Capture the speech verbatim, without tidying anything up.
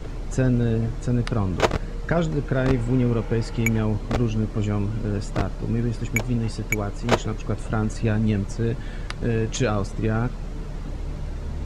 ceny, ceny prądu. Każdy kraj w Unii Europejskiej miał różny poziom startu. My jesteśmy w innej sytuacji niż na przykład Francja, Niemcy czy Austria.